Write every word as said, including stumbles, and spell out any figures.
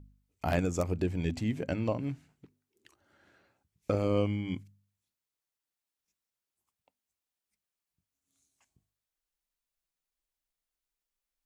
eine Sache definitiv ändern. Ähm,